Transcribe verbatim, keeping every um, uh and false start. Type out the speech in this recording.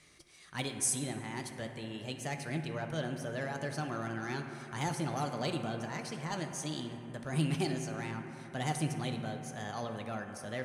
I didn't see them hatch, but the egg sacs are empty where I put them, so they're out there somewhere running around. I have seen a lot of the ladybugs. I actually haven't seen the praying mantis around, but I have seen some ladybugs uh, all over the garden, so they're